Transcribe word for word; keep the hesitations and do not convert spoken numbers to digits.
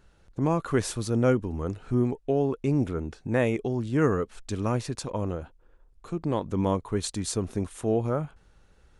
The Marquis was a nobleman whom all England, nay, all Europe, delighted to honour. Could not the Marquis do something for her?